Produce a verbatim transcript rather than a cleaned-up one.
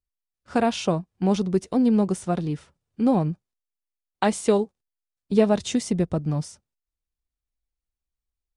Хорошо, может быть, он немного сварлив, но он... Осел. Я ворчу себе под нос.